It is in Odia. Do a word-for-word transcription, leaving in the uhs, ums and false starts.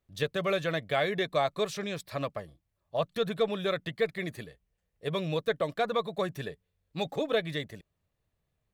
ଯେତେବେଳେ ଜଣେ ଗାଇଡ୍ ଏକ ଆକର୍ଷଣୀୟ ସ୍ଥାନ ପାଇଁ ଅତ୍ୟଧିକ ମୂଲ୍ୟର ଟିକେଟ୍ କିଣିଥିଲେ ଏବଂ ମୋତେ ଟଙ୍କା ଦେବାକୁ କହିଥିଲେ, ମୁଁ ଖୁବ୍ ରାଗିଯାଇଥିଲି।